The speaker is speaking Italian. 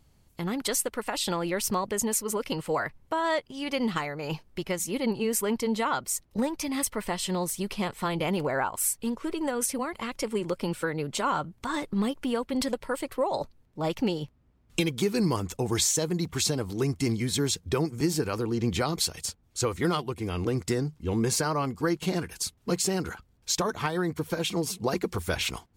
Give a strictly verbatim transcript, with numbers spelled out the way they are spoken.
And I'm just the professional your small business was looking for. But you didn't hire me because you didn't use LinkedIn Jobs. LinkedIn has professionals you can't find anywhere else, including those who aren't actively looking for a new job, but might be open to the perfect role, like me. In a given month, over seventy percent of LinkedIn users don't visit other leading job sites. So if you're not looking on LinkedIn, you'll miss out on great candidates, like Sandra. Start hiring professionals like a professional.